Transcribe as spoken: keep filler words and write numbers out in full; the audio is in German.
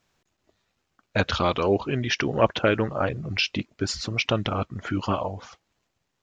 Er trat auch in die Sturmabteilung ein und stieg bis zum Standartenführer auf.